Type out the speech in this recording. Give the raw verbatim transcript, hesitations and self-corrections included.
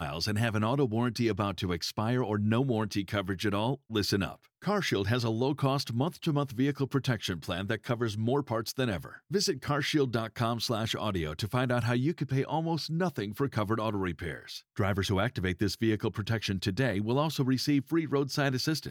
miles and have an auto warranty about to expire or no warranty coverage at all? Listen up. CarShield has a low-cost month-to-month vehicle protection plan that covers more parts than ever. Visit carshield.com slash audio to find out how you could pay almost nothing for covered auto repairs. Drivers who activate this vehicle protection today will also receive free roadside assistance.